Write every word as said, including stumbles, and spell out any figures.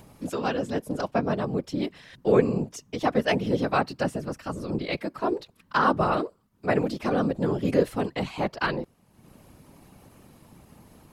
So war das letztens auch bei meiner Mutti. Und ich habe jetzt eigentlich nicht erwartet, dass jetzt was Krasses um die Ecke kommt. Aber meine Mutti kam dann mit einem Riegel von Ahead an.